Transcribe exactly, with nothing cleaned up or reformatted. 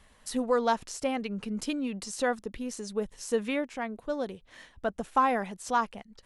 who were left standing continued to serve the pieces with severe tranquillity, but the fire had slackened.